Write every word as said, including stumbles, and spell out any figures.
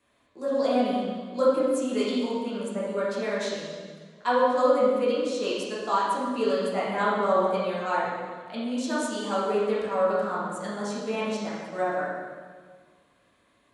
Little Annie, look and see the evil things that you are cherishing. I will clothe in fitting shapes the thoughts and feelings that now dwell within your heart, and you shall see how great their power becomes unless you banish them forever.